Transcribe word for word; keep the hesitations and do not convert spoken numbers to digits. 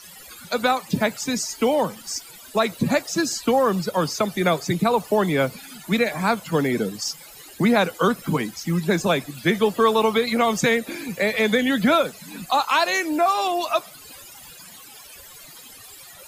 about Texas storms. Like, Texas storms are something else. In California, we didn't have tornadoes. We had earthquakes. You would just, like, jiggle for a little bit, you know what I'm saying? And, and then you're good. Uh, I didn't know... A-